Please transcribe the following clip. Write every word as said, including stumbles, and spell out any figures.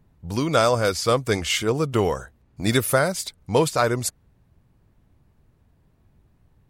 Blue Nile has something she'll adore. Need it fast? Most items